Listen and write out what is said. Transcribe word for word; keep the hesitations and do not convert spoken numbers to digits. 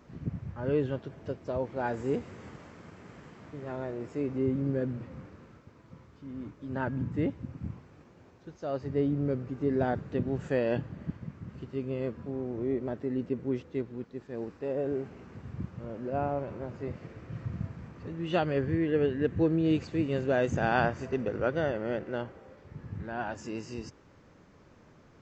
Malheureusement, tout le temps ça a écrasé. C'est des immeubles qui inhabités. Tout ça, c'est des immeubles qui étaient là pour faire, qui étaient pour maternité projetée pour te faire hôtel. Là, maintenant, c'est. C'est du jamais vu. Les premières expériences, bah, ça, c'était belle bagarre, mais maintenant, là, c'est.